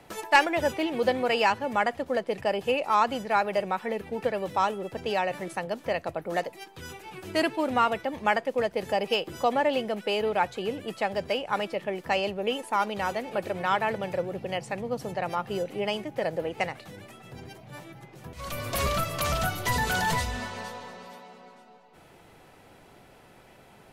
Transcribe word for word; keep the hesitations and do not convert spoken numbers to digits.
தமிழகத்தில் முதன்முறையாக மடத்துக்குளத்திற்கு அருகே ஆதி திராவிடர் மகளிர் கூட்டுறவு பால் உற்பத்தியாளர்கள் சங்கம் திறக்கப்பட்டுள்ளது. திருப்பூர் மாவட்டம் மடத்துக்குளத்திற்கு அருகே கொமரலிங்கம் பேரூராட்சியில் இச்சங்கத்தை அமைச்சர்கள் கயல்விழி, சாமிநாதன் மற்றும் நாடாளுமன்ற உறுப்பினர் சண்முகசுந்தரம் ஆகியோர் இணைந்து திறந்து வைத்தனர்.